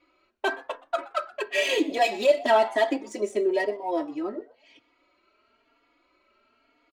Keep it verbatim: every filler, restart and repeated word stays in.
Yo ayer estaba chata y puse mi celular en modo avión.